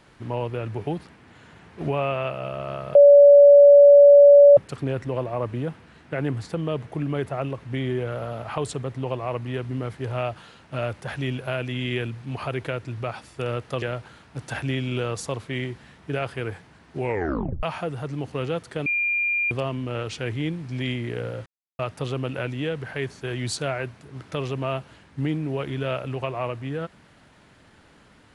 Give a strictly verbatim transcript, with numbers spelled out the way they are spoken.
مواضيع البحوث وتقنيات اللغة العربية، يعني مهتمة بكل ما يتعلق بحوسبة اللغة العربية بما فيها التحليل الآلي، محركات البحث، التحليل الصرفي إلى آخره. أحد هذه المخرجات كان نظام شاهين للترجمة الآلية بحيث يساعد الترجمة من وإلى اللغة العربية.